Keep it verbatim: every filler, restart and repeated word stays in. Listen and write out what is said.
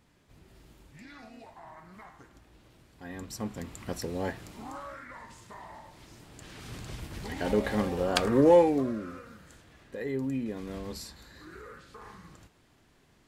You are nothing. I am something. That's a lie. I got no counter to that. Whoa! The AoE on those.